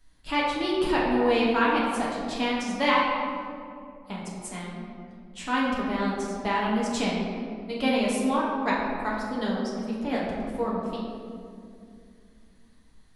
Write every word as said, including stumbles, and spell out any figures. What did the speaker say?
Catch me cutting away if I had such a chance as that, answered Sam, trying to balance his bat on his chin, and getting a smart rap across the nose if he failed to perform the feat.